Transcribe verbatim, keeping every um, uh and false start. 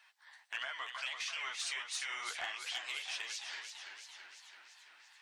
Remember, connection with C O two and pH is